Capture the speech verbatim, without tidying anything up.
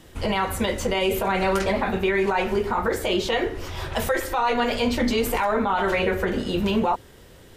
announcement today, so I know we're going to have a very lively conversation. First of all, I want to introduce our moderator for the evening. Welcome.